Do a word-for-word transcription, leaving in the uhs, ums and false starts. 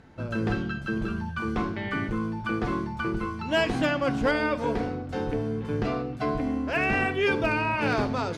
Next time I travel and you by my